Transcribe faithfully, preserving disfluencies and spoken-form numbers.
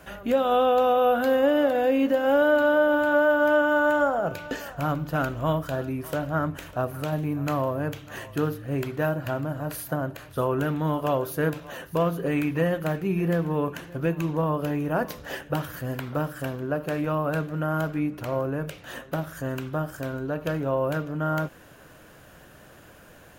یا حیدر. هم تنها خلیفه هم اولین نائب، جز حیدر همه هستن ظالم و غاصب. باز عید قدیره و بگو با غیرت، بخن بخن لک یا ابن ابی طالب، بخن بخن لک یا ابن